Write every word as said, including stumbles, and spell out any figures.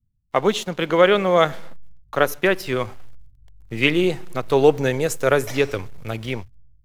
Обычно приговоренного к распятию вели на то лобное место раздетым, нагим.